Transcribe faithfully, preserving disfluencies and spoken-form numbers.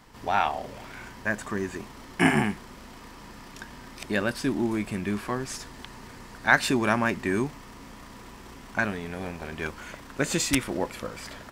Wow, that's crazy. Yeah, let's see what we can do first. Actually, what I might do, I don't even know what I'm gonna do. Let's just see if it works first.